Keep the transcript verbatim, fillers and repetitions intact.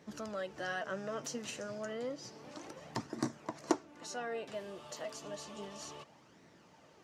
Something like that. I'm not too sure what it is. Sorry, again, text messages.